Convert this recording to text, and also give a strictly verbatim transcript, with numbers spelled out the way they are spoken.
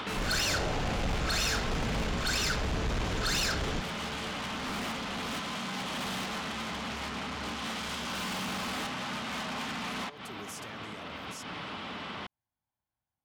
To withstand the elements.